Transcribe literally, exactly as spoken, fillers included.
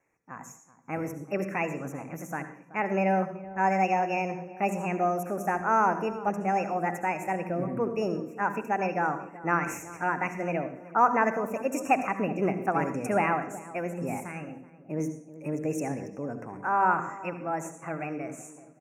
us. And it was it was crazy, wasn't it? It was just like, out of the middle, oh, there they go again, crazy handballs, cool stuff, oh, give Bontempelli all that space, that'd be cool, boom, bing, oh, fifty-five metre goal, nice, alright, back to the middle, oh, another cool thing, it just kept happening, didn't it, for like two hours, it was insane. Yeah. It was, it was bestiality, it was bulldog porn. Oh, it was horrendous.